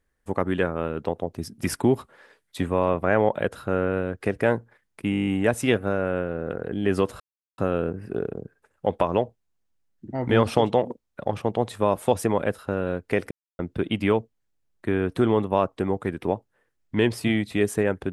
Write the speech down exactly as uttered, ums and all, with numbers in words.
vocabulaire euh, dans ton dis- discours, tu vas vraiment être euh, quelqu'un qui attire euh, les autres euh, euh, en parlant. Ah, Mais bien en sûr. chantant, en chantant, tu vas forcément être euh, quelqu'un un peu idiot, que tout le monde va te moquer de toi. Même si tu essayes un peu